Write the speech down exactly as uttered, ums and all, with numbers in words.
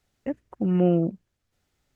Es como,